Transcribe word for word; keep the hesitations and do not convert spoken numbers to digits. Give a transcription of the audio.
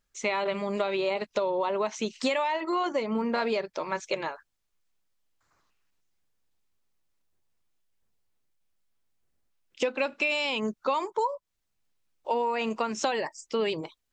sea de mundo abierto o algo así. Quiero algo de mundo abierto, más que nada. Yo creo que en compu o en consolas, tú dime.